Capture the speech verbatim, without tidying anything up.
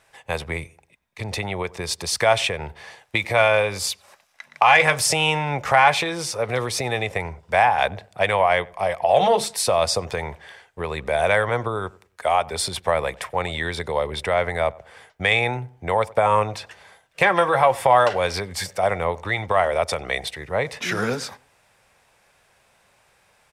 as we continue with this discussion, because I have seen crashes. I've never seen anything bad. I know I, I almost saw something really bad. I remember, God, this was probably like twenty years ago. I was driving up Main, northbound. Can't remember how far it was. It's just, I don't know, Greenbrier. That's on Main Street, right? Sure is.